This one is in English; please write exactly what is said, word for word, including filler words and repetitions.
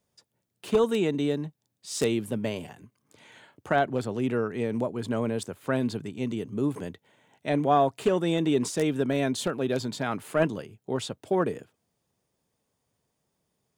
Kill the Indian, save the man. Pratt was a leader in what was known as the Friends of the Indian movement, and while kill the Indian, save the man certainly doesn't sound friendly or supportive